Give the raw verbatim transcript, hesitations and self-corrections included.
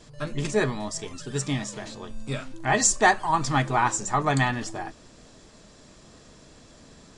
And you can say that about most games, but this game especially. Yeah. I just spat onto my glasses. How did I manage that?